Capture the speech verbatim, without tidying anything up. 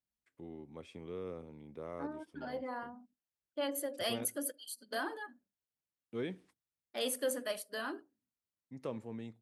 Tipo, machine learning, dados, Ah, tudo mais. Tipo, legal. Que é, que você- você é isso conhece... que você está estudando? Oi? É isso que você está estudando? Então, me formei em